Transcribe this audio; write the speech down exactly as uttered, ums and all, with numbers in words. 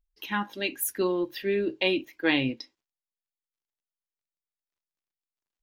Catholic school through eighth grade.